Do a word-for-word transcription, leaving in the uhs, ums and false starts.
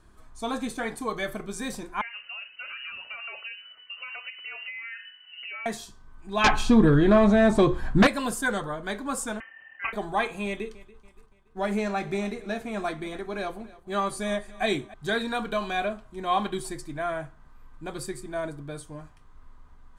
So let's get straight into it, man. For the position, I lock shooter, you know what I'm saying? So make him a center, bro. Make him a center. Make him right-handed. Right hand like Bandit, left hand like Bandit, whatever. You know what I'm saying? Hey, jersey number don't matter. You know, I'm going to do sixty-nine. Number sixty-nine is the best one.